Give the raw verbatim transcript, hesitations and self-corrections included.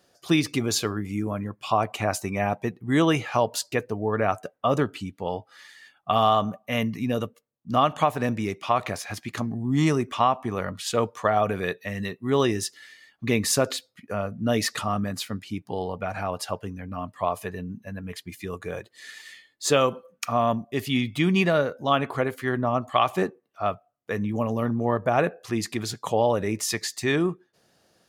please give us a review on your podcasting app. It really helps get the word out to other people. Um, and, you know, the Nonprofit M B A podcast has become really popular. I'm so proud of it. And it really is, I'm getting such uh, nice comments from people about how it's helping their nonprofit, and, and it makes me feel good. So um, if you do need a line of credit for your nonprofit uh, and you want to learn more about it, please give us a call at eight six two,